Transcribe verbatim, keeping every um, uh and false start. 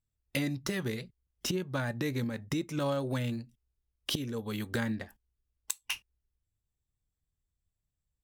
Entebbe tye bar dege madit loyo weng ki lobo Uganda.